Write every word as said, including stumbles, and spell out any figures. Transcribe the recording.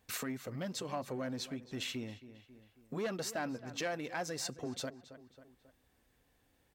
Free for Mental Health Awareness Week this year, we understand that the journey as a supporter